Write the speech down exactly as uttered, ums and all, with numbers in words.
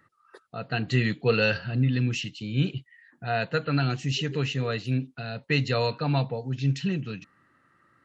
但这于过了你的木事情呃他当然去写到写外经呃被叫干嘛保护进城里做